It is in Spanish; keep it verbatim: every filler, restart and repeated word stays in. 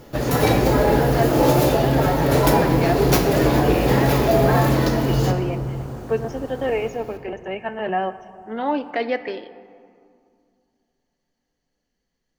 Está bien. Pues no se trata de eso porque lo estoy dejando de lado. No, y cállate.